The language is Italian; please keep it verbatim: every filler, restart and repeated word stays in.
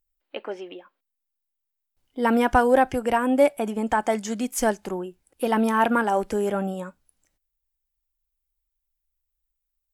e così via. La mia paura più grande è diventata il giudizio altrui e la mia arma l'autoironia.